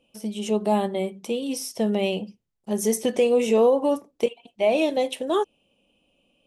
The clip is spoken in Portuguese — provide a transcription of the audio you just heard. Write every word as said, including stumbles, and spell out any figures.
Gosta de jogar, né? Tem isso também. Às vezes tu tem o jogo, tem a ideia, né? Tipo, nossa,